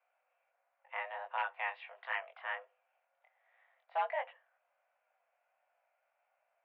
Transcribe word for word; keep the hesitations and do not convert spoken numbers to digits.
and uh, the podcast from time to time. It's all good.